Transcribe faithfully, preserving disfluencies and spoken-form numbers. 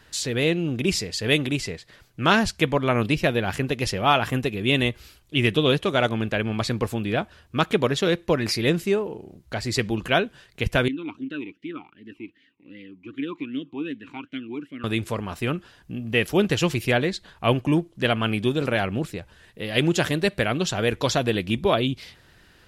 se ven grises, se ven grises. Más que por la noticia de la gente que se va, la gente que viene y de todo esto que ahora comentaremos más en profundidad, más que por eso es por el silencio casi sepulcral que está habiendo la junta directiva. Es decir, eh, yo creo que no puedes dejar tan huérfano de información de fuentes oficiales a un club de la magnitud del Real Murcia. Eh, hay mucha gente esperando saber cosas del equipo. Hay